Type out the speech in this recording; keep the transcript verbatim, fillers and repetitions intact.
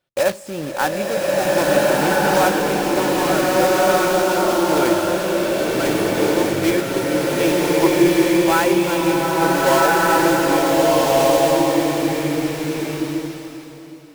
É assim, a nível de comprometimento, eu acho que eles estão uma coisa, mas eu não vejo que tem uma coisa mais na nível atual.